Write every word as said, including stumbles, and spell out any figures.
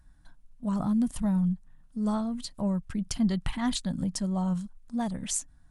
while on the throne, loved or pretended passionately to love letters.